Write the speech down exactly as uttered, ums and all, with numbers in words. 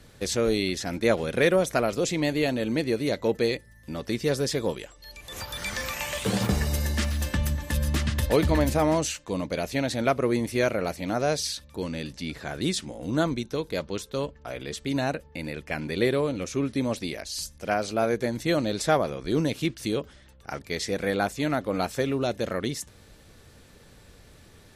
Soy Santiago Herrero, hasta las dos y media en el Mediodía COPE, Noticias de Segovia. Hoy comenzamos con operaciones en la provincia relacionadas con el yihadismo, un ámbito que ha puesto a El Espinar en el candelero en los últimos días, tras la detención el sábado de un egipcio al que se relaciona con la célula terrorista